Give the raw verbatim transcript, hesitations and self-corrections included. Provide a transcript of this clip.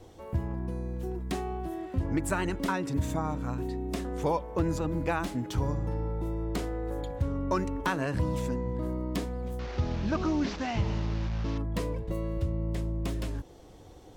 Mit seinem alten Fahrrad vor unserem Gartentor. Und alle riefen, Look who's there!